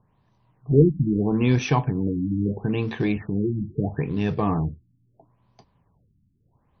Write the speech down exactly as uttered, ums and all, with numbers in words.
The opening of a new shopping mall marked an increase in wheel traffic nearby.